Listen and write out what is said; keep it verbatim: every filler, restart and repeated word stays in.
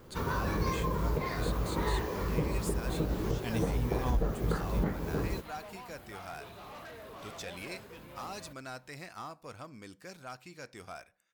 राखी का त्योहार, तो चलिए आज मनाते हैं आप और हम मिलकर राखी का त्योहार।